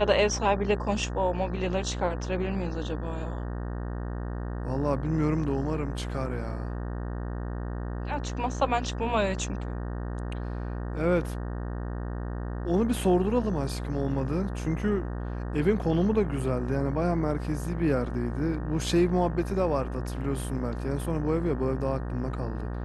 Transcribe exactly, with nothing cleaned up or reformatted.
Ya da ev sahibiyle konuşup o mobilyaları çıkarttırabilir miyiz acaba ya? Vallahi bilmiyorum da umarım çıkar ya. Ya çıkmazsa ben çıkmam eve çünkü. Evet. Onu bir sorduralım aşkım olmadı. Çünkü evin konumu da güzeldi. Yani bayağı merkezi bir yerdeydi. Bu şey muhabbeti de vardı, hatırlıyorsun belki. En sonra bu ev ya, bu ev daha aklımda kaldı.